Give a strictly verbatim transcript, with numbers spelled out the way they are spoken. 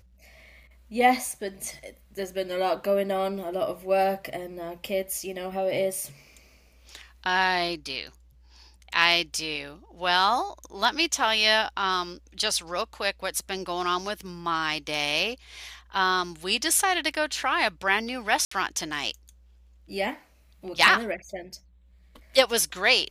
Yes, but there's been a lot going on, a lot of work and uh, kids, you know how it is. I do. I do. Well, let me tell you, um, just real quick, what's been going on with my day. Um, we decided to go try a brand new restaurant tonight. Yeah? What kind Yeah, of restaurant? it was great.